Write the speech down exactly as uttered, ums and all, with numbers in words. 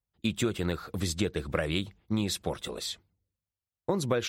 и тетиных вздетых бровей не испортилось. Он с большим